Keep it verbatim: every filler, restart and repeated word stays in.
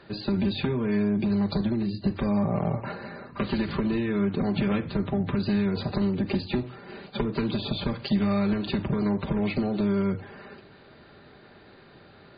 Ça, bien sûr, et bien entendu, n'hésitez pas à, à téléphoner euh, en direct pour vous poser un certain nombre de questions sur le thème de ce soir qui va aller un petit peu dans le prolongement de